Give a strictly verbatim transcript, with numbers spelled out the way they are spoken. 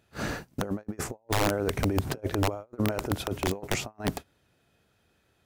There may be flaws in there that can be detected by other methods such as ultrasonic